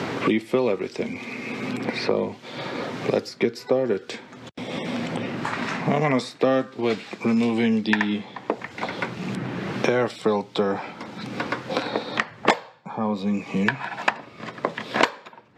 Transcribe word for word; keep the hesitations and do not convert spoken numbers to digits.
refill everything. So let's get started. I'm going to start with removing the air filter housing here.